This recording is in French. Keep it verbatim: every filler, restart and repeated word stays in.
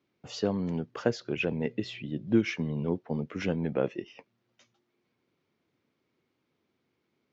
affirme ne presque jamais essuyer deux cheminots pour ne plus jamais baver.